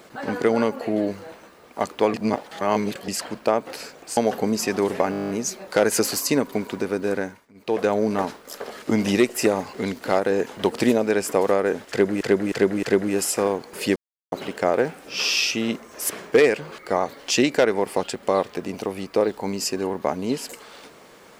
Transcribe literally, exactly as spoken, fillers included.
Împreună cu actualul am discutat să am o comisie de urbanism care să susțină punctul de vedere întotdeauna în direcția în care doctrina de restaurare trebuie, trebuie, trebuie, trebuie să fie în aplicare și sper ca cei care vor face parte dintr-o viitoare comisie de urbanism